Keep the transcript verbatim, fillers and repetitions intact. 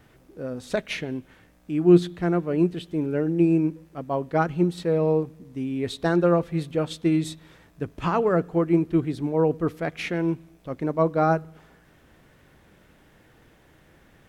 uh, section, it was kind of interesting learning about God himself, the standard of his justice, the power according to his moral perfection, talking about God.